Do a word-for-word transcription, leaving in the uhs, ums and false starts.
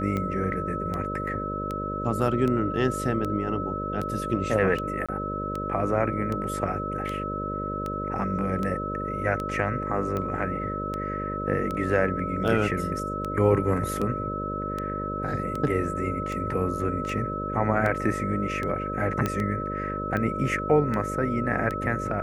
deyince öyle dedim artık. Pazar gününün en sevmediğim yanı bu. Ertesi gün iş var. Evet ya. Pazar günü bu saatler. Tam böyle yatacaksın, hazır hani e, güzel bir gün evet. geçirmişsin. Yorgunsun. Hani gezdiğin için, tozduğun için. Ama ertesi gün işi var. Ertesi gün hani iş olmasa yine erken saat